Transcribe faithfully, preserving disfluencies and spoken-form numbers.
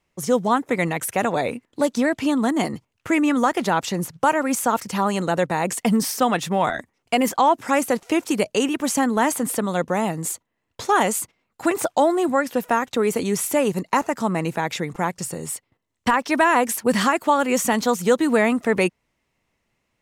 you'll want for your next getaway, like European linen, premium luggage options, buttery soft Italian leather bags, and so much more. And is all priced at fifty to eighty percent less than similar brands. Plus, Quince only works with factories that use safe and ethical manufacturing practices. Pack your bags with high-quality essentials you'll be wearing for vacation.